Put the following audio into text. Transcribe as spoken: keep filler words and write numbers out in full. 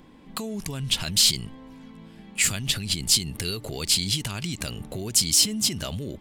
高端产品，全程引进德国及意大利等国际先进的木